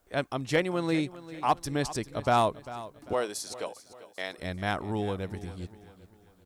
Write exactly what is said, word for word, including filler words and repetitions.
I'm genuinely optimistic about where this is going and, and Matt Rule and everything he